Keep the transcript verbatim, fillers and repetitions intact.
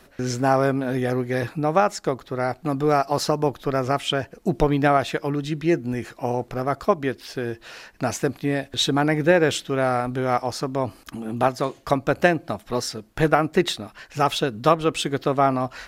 Znałem Jarugę Nowacką, która no, była osobą, która zawsze upominała się o ludzi biednych, o prawa kobiet. Następnie Szymanek Deresz, która była osobą bardzo kompetentną, wprost pedantyczną. Zawsze dobrze przygotowano